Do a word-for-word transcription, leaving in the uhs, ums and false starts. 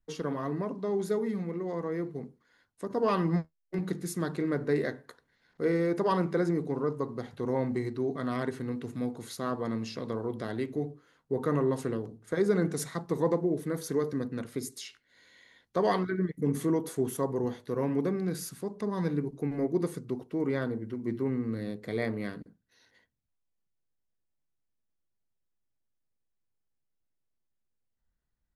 مباشرة مع المرضى وذويهم اللي هو قرايبهم. فطبعا ممكن تسمع كلمة تضايقك. إيه، طبعا انت لازم يكون ردك باحترام بهدوء: انا عارف ان انتوا في موقف صعب، انا مش هقدر ارد عليكم، وكان الله في العون. فاذا انت سحبت غضبه وفي نفس الوقت ما تنرفزتش. طبعا لازم يكون في لطف وصبر واحترام، وده من الصفات طبعا اللي بتكون موجودة في الدكتور، يعني بدون بدون آه، كلام يعني.